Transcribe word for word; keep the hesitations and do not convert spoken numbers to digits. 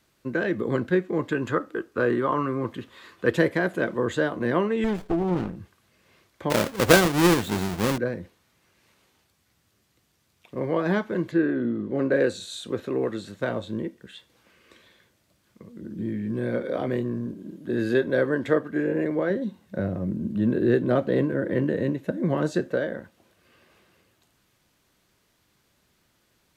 day, but when people want to interpret, they only want to, they take half that verse out, and they only use the one part. A thousand years is one day. Well, what happened to one day is with the Lord is a thousand years? You know, I mean, is it never interpreted in any way? Um, you know, is it not enter into anything? Why is it there?